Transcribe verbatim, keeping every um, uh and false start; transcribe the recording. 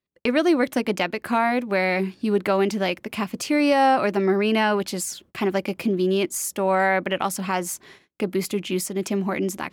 it really worked like a debit card where you would go into like the cafeteria or the marina, which is kind of like a convenience store, but it also has like a Booster Juice and a Tim Hortons, that